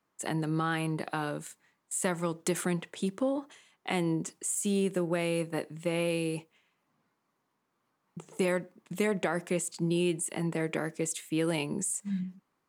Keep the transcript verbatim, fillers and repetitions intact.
and the mind of several different people and see the way that they, their, their darkest needs and their darkest feelings mm.